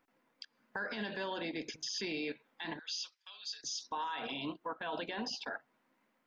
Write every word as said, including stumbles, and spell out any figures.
Her inability to conceive and her supposed spying were held against her.